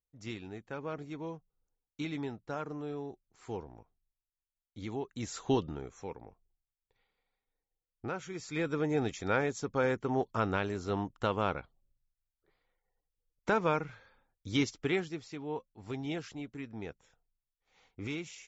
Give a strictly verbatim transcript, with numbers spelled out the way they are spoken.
дельный товар его, элементарную форму, его исходную форму. Наше исследование начинается поэтому анализом товара. Товар есть прежде всего внешний предмет, вещь,